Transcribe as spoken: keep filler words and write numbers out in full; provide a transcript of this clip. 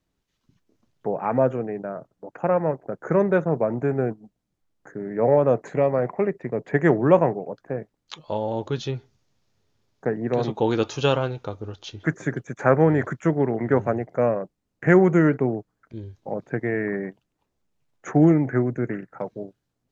뭐 아마존이나 뭐 파라마운트나 그런 데서 만드는 그 영화나 드라마의 퀄리티가 되게 올라간 것 같아. 어, 그지. 그러니까 계속 이런 거기다 투자를 하니까 그렇지. 그치 그치 자본이 음, 그쪽으로 음, 옮겨가니까 배우들도 음, 어 되게 좋은 배우들이 가고